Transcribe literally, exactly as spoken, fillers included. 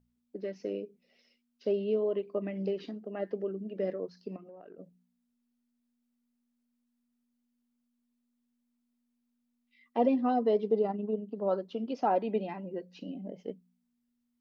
जैसे चाहिए हो रिकमेंडेशन तो मैं तो बोलूंगी बेरोज की मंगवा लो। अरे हाँ, वेज बिरयानी भी उनकी बहुत अच्छी, उनकी सारी बिरयानी अच्छी हैं वैसे।